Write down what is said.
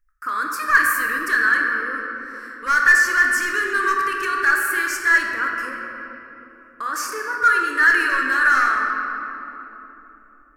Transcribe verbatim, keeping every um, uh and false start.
勘違いするんじゃないわよ。私は自分の目的を達成したいだけ。足手まといになるようなら